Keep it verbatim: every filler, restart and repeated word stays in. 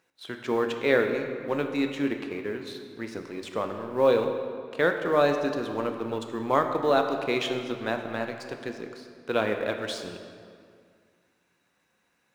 Sir George Airy, one of the adjudicators, recently Astronomer Royal, characterized it as one of the most remarkable applications of mathematics to physics that I have ever seen.